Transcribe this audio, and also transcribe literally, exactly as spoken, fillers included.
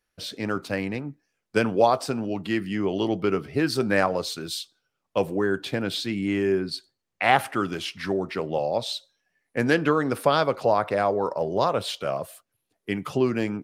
entertaining, then Watson will give you a little bit of his analysis of where Tennessee is after this Georgia loss. And then during the five o'clock hour, a lot of stuff, including